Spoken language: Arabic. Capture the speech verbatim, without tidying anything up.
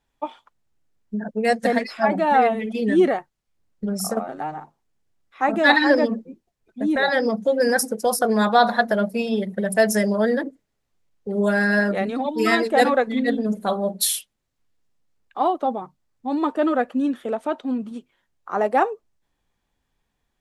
صح. لا بجد حاجة كانت حاجة حاجة جميلة. كبيرة. بالظبط. اه لا لا، حاجة حاجة ففعلا كبيرة. فعلا المفروض الناس تتواصل مع بعض حتى لو في خلافات زي ما قلنا، يعني وبجد هما يعني ده كانوا بجد ما راكنين. تتعوضش. اه طبعا، هما كانوا راكنين خلافاتهم دي على جنب،